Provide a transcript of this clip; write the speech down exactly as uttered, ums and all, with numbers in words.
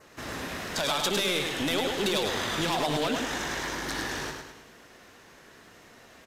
Thầy vào chấm T nếu điều như họ mong muốn.